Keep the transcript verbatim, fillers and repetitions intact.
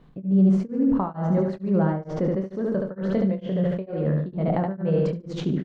In the ensuing pause, Noakes realized that this was the first admission of failure he had ever made to his chief.